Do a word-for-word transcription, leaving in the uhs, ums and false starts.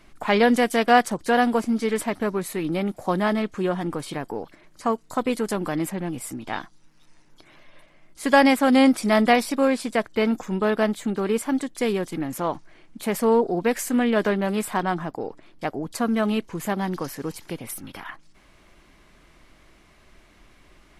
관련 자자가 적절한 것인지를 살펴볼 수 있는 권한을 부여한 것이라고 석 커비 조정관은 설명했습니다. 수단에서는 지난달 십오일 시작된 군벌 간 충돌이 삼 주째 이어지면서 최소 오백이십팔 명이 사망하고 약 오천 명이 부상한 것으로 집계됐습니다.